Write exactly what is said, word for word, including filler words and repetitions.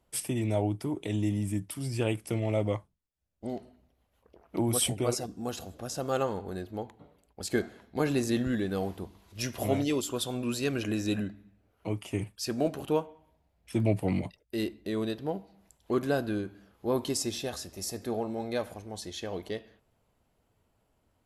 C'était les Naruto, elle les lisait tous directement là-bas. Hmm. Au Moi, je trouve pas super. ça, moi, je trouve pas ça malin, hein, honnêtement. Parce que moi, je les ai lus, les Naruto. Du Ouais, premier au soixante-douzième, je les ai lus. ok. C'est bon pour toi? C'est bon pour moi. Et, et honnêtement, au-delà de, ouais, ok, c'est cher, c'était sept euros le manga, franchement, c'est cher, ok.